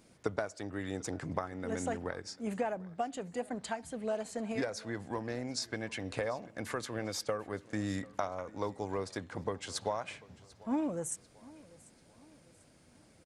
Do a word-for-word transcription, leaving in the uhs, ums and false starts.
the best ingredients and combine them Looks in like new ways. You've got a bunch of different types of lettuce in here? Yes, we have romaine, spinach, and kale. And first we're going to start with the uh, local roasted kabocha squash. Oh, that's